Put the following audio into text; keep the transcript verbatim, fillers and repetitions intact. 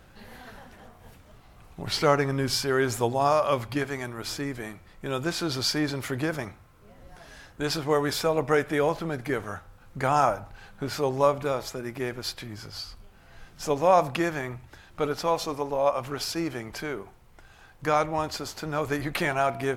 We're starting a new series, The Law of Giving and Receiving. You know, this is a season for giving. This is where we celebrate the ultimate giver, God, who so loved us that he gave us Jesus. It's the law of giving, but it's also the law of receiving too. God wants us to know that you can't outgive